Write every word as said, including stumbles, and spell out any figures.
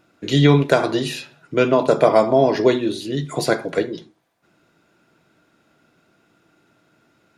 Guillaume Tardif, menant apparemment joyeuse vie en sa compagnie.